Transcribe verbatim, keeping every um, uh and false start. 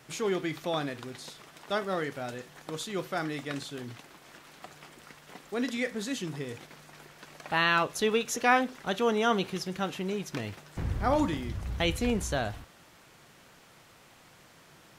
I'm sure you'll be fine, Edwards. Don't worry about it. You'll see your family again soon. When did you get positioned here? About two weeks ago. I joined the army because my country needs me. How old are you? eighteen, sir.